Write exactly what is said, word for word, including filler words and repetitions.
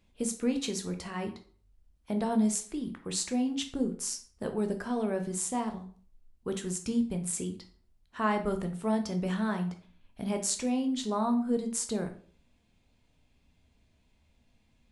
His breeches were tight, and on his feet were strange boots that were the color of his saddle, which was deep in seat, high both in front and behind, and had strange long hooded stirrup.